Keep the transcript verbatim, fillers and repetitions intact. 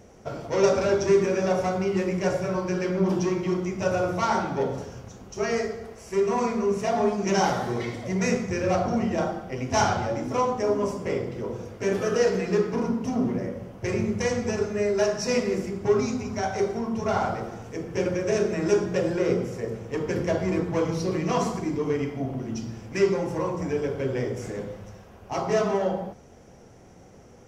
O la tragedia della famiglia di Castello delle Murge inghiottita dal fango. Cioè, se noi non siamo in grado di mettere la Puglia e l'Italia di fronte a uno specchio per vederne le brutture, per intenderne la genesi politica e culturale e per vederne le bellezze e per capire quali sono i nostri doveri pubblici nei confronti delle bellezze, abbiamo